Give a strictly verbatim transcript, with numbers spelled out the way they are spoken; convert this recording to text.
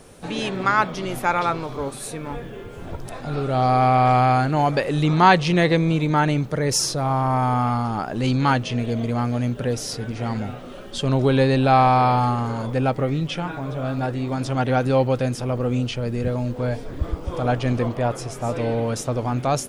Immagini sarà l'anno prossimo. Allora, no, vabbè, l'immagine che mi rimane impressa, le immagini che mi rimangono impresse, diciamo, sono quelle della, della provincia, quando siamo andati, quando siamo arrivati dopo Potenza alla provincia, vedere comunque tutta la gente in piazza è stato, è stato fantastico.